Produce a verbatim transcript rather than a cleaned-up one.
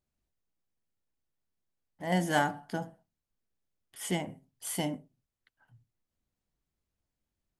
esatto, sì, sì.